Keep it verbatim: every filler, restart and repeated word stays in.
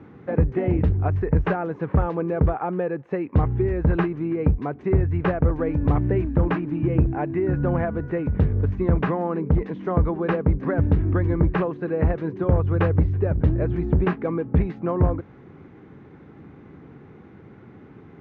Better days, I sit in silence and find whenever I meditate, my fears alleviate, my tears evaporate, my faith don't deviate, ideas don't have a date, but see I'm growing and getting stronger with every breath, bringing me closer to heaven's doors with every step. As we speak, I'm at peace, no longer